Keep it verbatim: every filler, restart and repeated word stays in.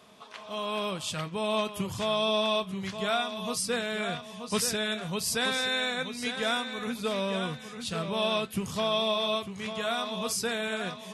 شبا تو خواب میگم حسین حسین حسین میگم روزا شبا تو خواب میگم حسین